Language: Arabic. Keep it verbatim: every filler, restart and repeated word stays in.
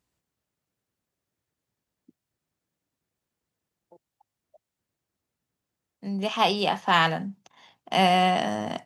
دي حقيقة فعلًا. آآ